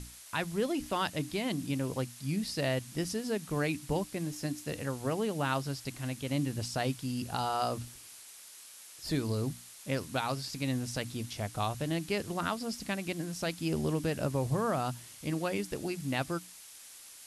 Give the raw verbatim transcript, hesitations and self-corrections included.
I really thought, again, you know, like you said, this is a great book in the sense that it really allows us to kind of get into the psyche of Sulu. It allows us to get into the psyche of Chekhov, and it get, allows us to kind of get into the psyche a little bit of Uhura in ways that we've never